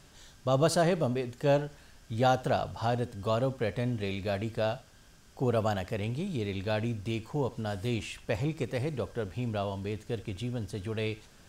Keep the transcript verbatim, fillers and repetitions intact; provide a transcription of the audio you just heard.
बाबा साहेब अम्बेडकर यात्रा भारत गौरव पर्यटन रेलगाड़ी का को रवाना करेंगे। ये रेलगाड़ी देखो अपना देश पहल के तहत डॉक्टर भीमराव अंबेडकर के जीवन से जुड़े